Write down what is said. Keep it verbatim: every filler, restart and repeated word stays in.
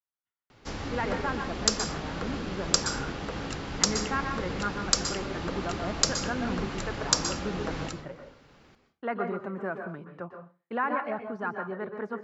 Ilaria Salis ha trentanove anni, vive a Milano. È nel carcere di massima sicurezza di Budapest dall'undici febbraio duemilaventitré. Leggo direttamente dal fumetto. Ilaria è accusata di aver preso